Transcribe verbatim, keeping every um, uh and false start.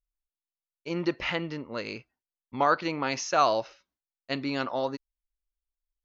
independently marketing myself and being on all these